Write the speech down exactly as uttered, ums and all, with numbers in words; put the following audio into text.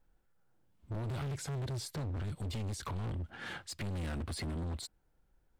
Både Alexander den store och Djingis khan spionerade på sina motståndare.